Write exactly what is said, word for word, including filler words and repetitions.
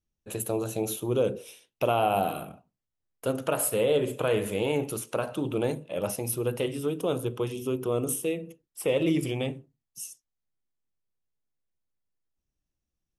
questão da censura para tanto para séries, para eventos, para tudo, né? Ela censura até dezoito anos. Depois de dezoito anos, você, você é livre, né?